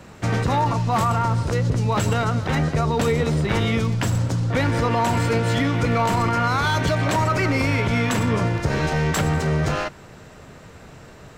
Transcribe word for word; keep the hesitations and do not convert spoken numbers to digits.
Torn apart, I sit and wonder and think of a way to see you. Been so long since you've been gone, and I just wanna be near you.